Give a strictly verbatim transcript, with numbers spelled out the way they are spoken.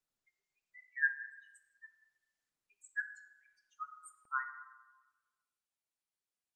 It's not too late to join us in Bible.